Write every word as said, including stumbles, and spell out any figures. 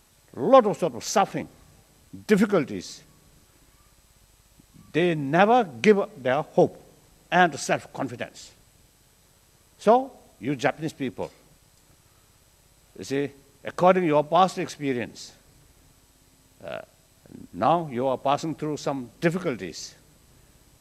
a lot of sort of suffering, difficulties, they never give up their hope and self-confidence. So, you Japanese people, you see, according to your past experience, uh, now you are passing through some difficulties.